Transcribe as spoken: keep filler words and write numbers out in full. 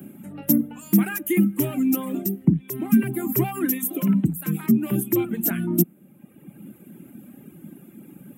But I keep going on, more like a rolling stone, 'cause I have no stopping time.